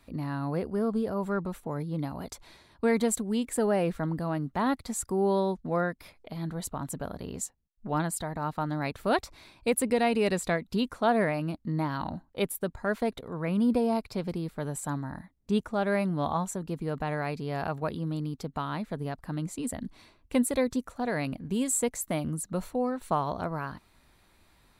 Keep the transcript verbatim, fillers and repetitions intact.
Now, it will be over before you know it. We're just weeks away from going back to school, work, and responsibilities. Want to start off on the right foot? It's a good idea to start decluttering now. It's the perfect rainy day activity for the summer. Decluttering will also give you a better idea of what you may need to buy for the upcoming season. Consider decluttering these six things before fall arrives.